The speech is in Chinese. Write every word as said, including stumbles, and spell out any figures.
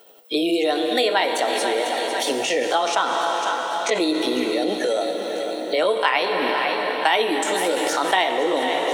比喻人内外皎洁，品质高尚。这里比喻人格。刘白羽，白羽出自唐代卢龙。